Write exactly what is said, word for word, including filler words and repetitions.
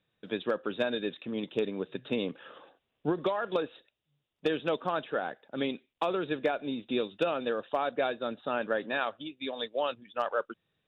of his representatives communicating with the team. Regardless, there's no contract. I mean, others have gotten these deals done. There are five guys unsigned right now. He's the only one who's not represented